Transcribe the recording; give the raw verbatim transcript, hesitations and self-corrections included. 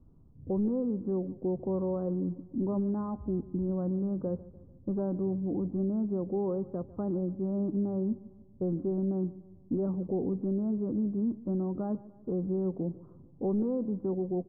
o meeɗi jogugo korowal ngomnaku nyiwal legas daga duuɓi ujineje go'o e cappan e jeenai e jeenai yahugo ujineje ɗiɗi e nogas e jeego. o meeɗi jogugo